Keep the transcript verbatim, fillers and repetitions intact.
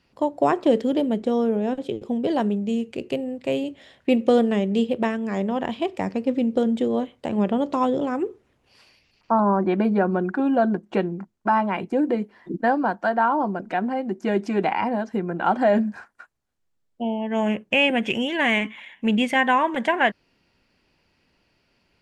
có quá trời thứ để mà chơi rồi á, chị không biết là mình đi cái cái cái Vinpearl này đi hết ba ngày nó đã hết cả cái cái Vinpearl chưa ấy, tại ngoài đó nó to dữ lắm. Ờ, vậy bây giờ mình cứ lên lịch trình ba ngày trước đi. Nếu mà tới đó mà mình cảm thấy được chơi chưa đã nữa thì mình ở thêm. Ờ, rồi em mà chị nghĩ là mình đi ra đó mà chắc là